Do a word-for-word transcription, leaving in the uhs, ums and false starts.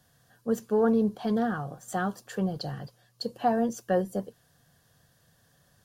was born in Penal, South Trinidad, to parents both of